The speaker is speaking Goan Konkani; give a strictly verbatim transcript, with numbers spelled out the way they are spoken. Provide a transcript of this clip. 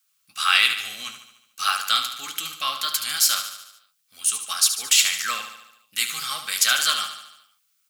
भायर भोंवून भारतांत परतून पावता थंय आसा. म्हजो पासपोर्ट शेणलो देखून हांव बेजार जालां.